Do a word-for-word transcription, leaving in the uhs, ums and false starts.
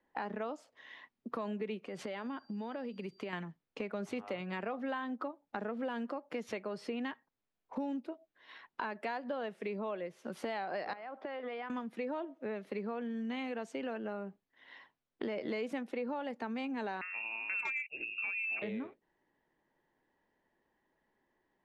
arroz con gris que se llama moros y cristianos, que consiste ah. en arroz blanco, arroz blanco que se cocina junto a caldo de frijoles. O sea, allá ustedes le llaman frijol, eh, frijol negro, así, lo, lo, le, le dicen frijoles también a la... ¿no?